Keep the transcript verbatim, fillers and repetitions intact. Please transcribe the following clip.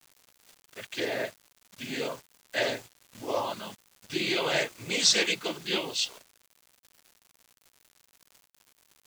perché Dio è buono, Dio è misericordioso.